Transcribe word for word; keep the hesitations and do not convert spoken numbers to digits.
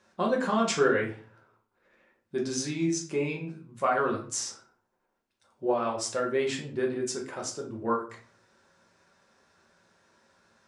On the contrary, the disease gained virulence while starvation did its accustomed work.